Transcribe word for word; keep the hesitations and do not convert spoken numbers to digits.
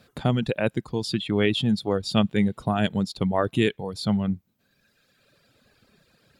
come into ethical situations where something a client wants to market or someone